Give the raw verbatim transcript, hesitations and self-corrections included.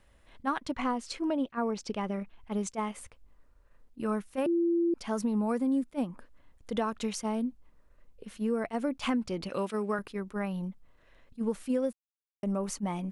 not to pass too many hours together at his desk. "Your face tells me more than you think," the doctor said. "If you are ever tempted to overwork your brain, you will feel it than most men.